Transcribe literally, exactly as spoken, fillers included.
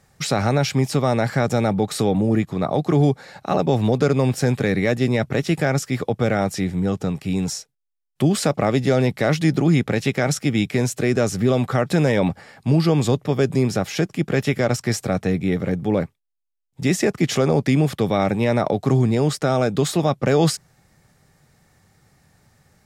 Už sa Hana Šmicová nachádza na boxovom múriku na okruhu alebo v modernom centre riadenia pretekárskych operácií v Milton Keynes. Tu sa pravidelne každý druhý pretekársky víkend strieda s Willom Cartenayom, mužom zodpovedným za všetky pretekárske stratégie v Red Bulle. Desiatky členov tímu v továrni a na okruhu neustále doslova preos